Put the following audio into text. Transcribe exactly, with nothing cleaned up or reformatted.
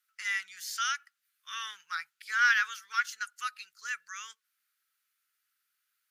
And you suck? Oh my god, I was watching the fucking clip, bro.